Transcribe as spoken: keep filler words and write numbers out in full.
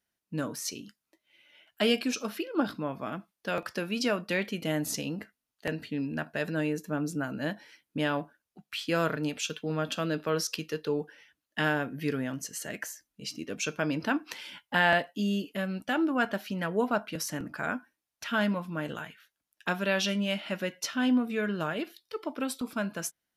no see. A jak już o filmach mowa, to kto widział Dirty Dancing, ten film na pewno jest wam znany, miał upiornie przetłumaczony polski tytuł e, Wirujący seks, jeśli dobrze pamiętam. E, I e, tam była ta finałowa piosenka Time of My Life. A wyrażenie have a time of your life to po prostu fantastyczne.